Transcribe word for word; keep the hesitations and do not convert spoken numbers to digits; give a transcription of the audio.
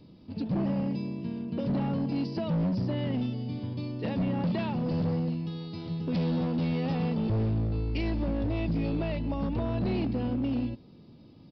To play, but that would be so insane. Tell me I doubt it, but you know me anyway. Even if you make more money than me.